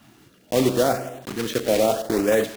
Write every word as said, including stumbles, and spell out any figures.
Olha o lugar, podemos reparar que o L E D